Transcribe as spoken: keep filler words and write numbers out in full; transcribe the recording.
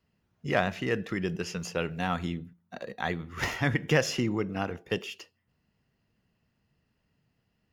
Yeah, if he had tweeted this instead of now, he I I I would guess he would not have pitched.